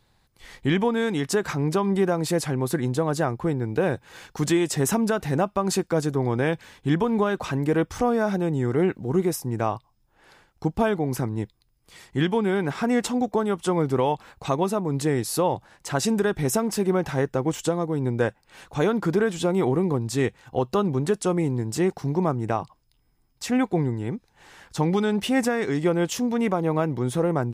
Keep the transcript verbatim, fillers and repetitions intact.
일본은 일제강점기 당시의 잘못을 인정하지 않고 있는데 굳이 제삼자 대납 방식까지 동원해 일본과의 관계를 풀어야 하는 이유를 모르겠습니다. 구팔공삼님. 일본은 한일 청구권 협정을 들어 과거사 문제에 있어 자신들의 배상 책임을 다했다고 주장하고 있는데 과연 그들의 주장이 옳은 건지 어떤 문제점이 있는지 궁금합니다. 칠육공육님. 정부는 피해자의 의견을 충분히 반영한 문서를 만들